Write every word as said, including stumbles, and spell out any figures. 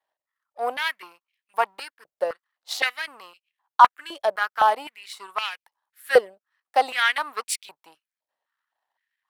ਉਹਨਾਂ ਦੇ ਵੱਡੇ ਪੁੱਤਰ ਸ਼ਰਵਨ ਨੇ ਆਪਣੀ ਅਦਾਕਾਰੀ ਦੀ ਸ਼ੁਰੂਆਤ ਫਿਲਮ ਕਲਿਆਣਮ ਵਿੱਚ ਕੀਤੀ।